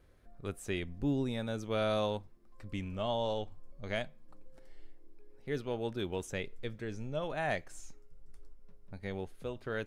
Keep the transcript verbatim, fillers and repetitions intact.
Let's say Boolean as well. Could be null. Okay. Here's what we'll do. We'll say if there's no X, okay, we'll filter it